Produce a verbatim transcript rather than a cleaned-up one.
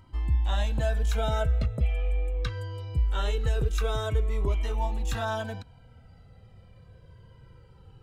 I ain't never tried. I ain't never trying to be what they want me trying to be.